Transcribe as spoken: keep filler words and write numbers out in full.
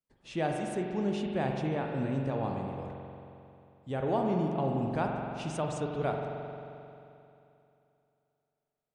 Și a zis să-i pună și pe aceea înaintea oamenilor. Iar oamenii au mâncat și s-au săturat.